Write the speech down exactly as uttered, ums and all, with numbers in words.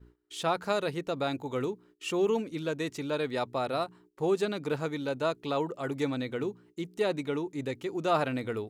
ಶಾಖಾರಹಿತ ಬ್ಯಾಂಕುಗಳು, ಶೋರೂಂ ಇಲ್ಲದೆ ಚಿಲ್ಲರೆ ವ್ಯಾಪಾರ, ಭೋಜನ ಗೃಹವಿಲ್ಲದ ಕ್ಲೌಡ್ ಅಡುಗೆಮನೆಗಳು ಇತ್ಯಾದಿಗಳು ಇದಕ್ಕೆ ಉದಾಹರಣೆಗಳು.